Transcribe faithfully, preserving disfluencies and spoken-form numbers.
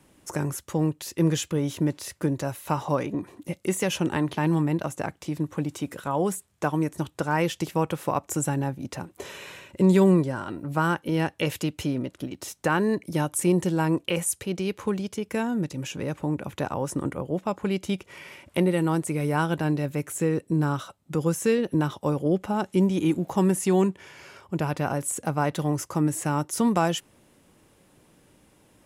Ausgangspunkt im Gespräch mit Günter Verheugen. Er ist ja schon einen kleinen Moment aus der aktiven Politik raus. Darum jetzt noch drei Stichworte vorab zu seiner Vita. In jungen Jahren war er F D P-Mitglied, dann jahrzehntelang S P D-Politiker mit dem Schwerpunkt auf der Außen- und Europapolitik. Ende der neunziger Jahre dann der Wechsel nach Brüssel, nach Europa, in die E U-Kommission. Und da hat er als Erweiterungskommissar zum Beispiel